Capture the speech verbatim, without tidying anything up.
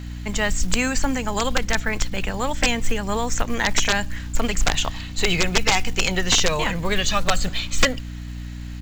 and just do something a little bit different to make it a little fancy, a little something extra, something special. So you're going to be back at the end of the show, yeah. and we're going to talk about some... some